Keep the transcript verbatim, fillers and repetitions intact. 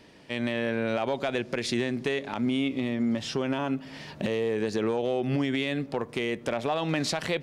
En el, la boca del presidente a mí eh, me suenan eh, desde luego muy bien, porque traslada un mensaje